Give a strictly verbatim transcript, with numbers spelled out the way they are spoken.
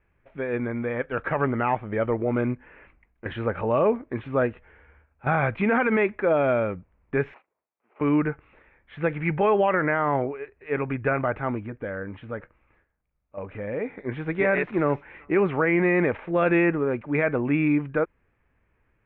and then they, they're covering the mouth of the other woman, and she's like, hello? And she's like, ah, do you know how to make uh, this food? She's like, if you boil water now, it'll be done by the time we get there. And she's like, okay. And she's like, yeah, it's, you know, it was raining, it flooded, like we had to leave.